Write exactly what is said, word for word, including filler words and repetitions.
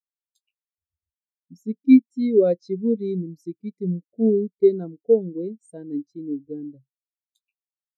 Msikiti wa Chibuli ni msikiti mkuu tena mkongwe sana nchini Uganda